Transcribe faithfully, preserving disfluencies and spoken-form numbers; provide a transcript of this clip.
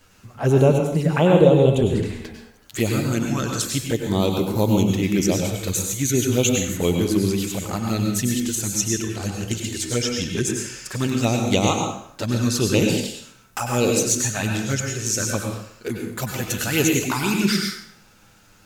Also das ist nicht einer, der natürlich liegt. Wir haben ein uraltes Feedback mal bekommen, in dem gesagt wird, dass diese Hörspielfolge so sich von anderen ziemlich distanziert und halt ein richtiges Hörspiel ist. Jetzt kann man nur sagen, ja, damit hast du recht, aber es ist kein eigenes Hörspiel, es ist einfach eine komplette Reihe. Es geht eine